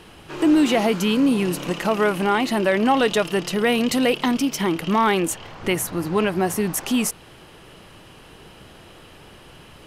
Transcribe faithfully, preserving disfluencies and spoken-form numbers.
The Mujahideen used the cover of night and their knowledge of the terrain to lay anti-tank mines. This was one of Masood's key